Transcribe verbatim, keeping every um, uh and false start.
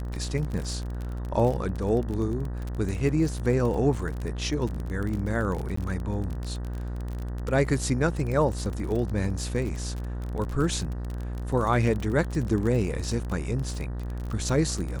distinctness, all a dull blue, with a hideous veil over it that chilled the very marrow in my bones. But I could see nothing else of the old man's face, or person, for I had directed the ray as if by instinct, precisely